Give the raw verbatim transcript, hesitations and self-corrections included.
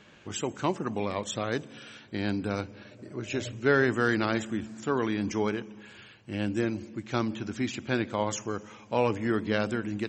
It was so comfortable outside, and uh, it was just very, very nice. We thoroughly enjoyed it. And then we come to the Feast of Pentecost, where all of you are gathered and get